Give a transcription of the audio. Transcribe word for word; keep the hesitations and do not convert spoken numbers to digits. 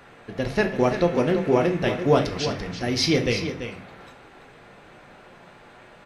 El tercer cuarto con el cuarenta y cuatro setenta y siete.